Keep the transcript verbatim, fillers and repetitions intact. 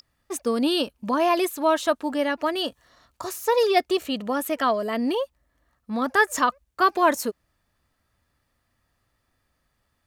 S Dhoni बयालिस वर्ष पुगेर पनि कसरी यति फिट बसेका होलान् नि? म त छक्क पर्छु।